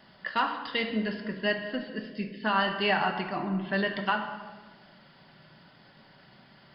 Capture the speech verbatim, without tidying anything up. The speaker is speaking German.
Krafttreten des Gesetzes ist die Zahl derartiger Unfälle drastisch